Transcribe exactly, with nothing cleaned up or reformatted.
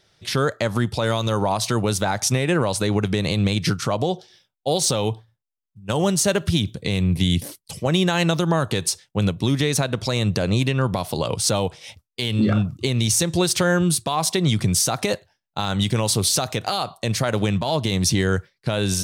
sure every player on their roster was vaccinated or else they would have been in major trouble. Also, no one said a peep in the twenty-nine other markets when the Blue Jays had to play in Dunedin or Buffalo. So in, yeah. in the simplest terms, Boston, you can suck it. Um, you can also suck it up and try to win ball games here because